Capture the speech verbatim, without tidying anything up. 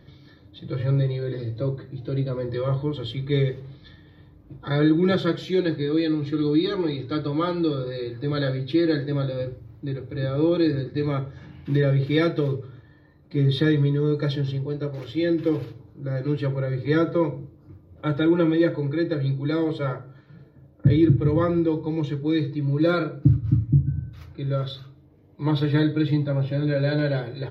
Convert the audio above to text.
situación de niveles de stock históricamente bajos, así que algunas acciones que hoy anunció el gobierno y está tomando del tema de la bichera, el tema de los predadores, del tema del abigeato, que se ha disminuido casi un cincuenta por ciento la denuncia por abigeato, hasta algunas medidas concretas vinculadas a, a ir probando cómo se puede estimular que las, más allá del precio internacional de la lana, la, las